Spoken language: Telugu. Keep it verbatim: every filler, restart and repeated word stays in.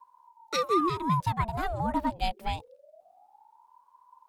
ఇది నిర్మించబడిన మూడవ గేట్వే.